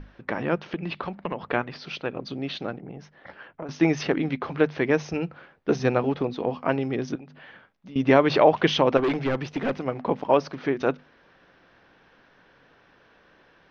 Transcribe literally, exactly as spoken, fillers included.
Geiert, finde ich, kommt man auch gar nicht so schnell an so Nischen-Animes. Aber das Ding ist, ich habe irgendwie komplett vergessen, dass ja Naruto und so auch Anime sind. Die, die habe ich auch geschaut, aber irgendwie habe ich die gerade in meinem Kopf rausgefiltert.